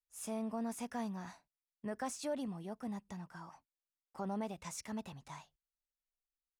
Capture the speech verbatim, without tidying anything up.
戦後の世界が昔よりも良くなったのかをこの目で確かめてみたい。